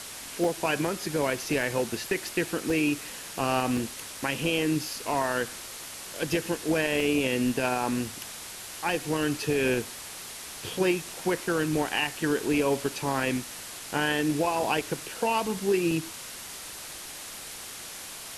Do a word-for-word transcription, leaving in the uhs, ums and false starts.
four or five months ago, I see I hold the sticks differently. Um, my hands are a different way, and um, I've learned to play quicker and more accurately over time. And while I could probably